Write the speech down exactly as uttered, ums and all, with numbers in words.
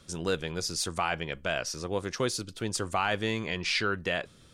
isn't living. This is surviving at best. It's like, well, if your choice is between surviving and sure debt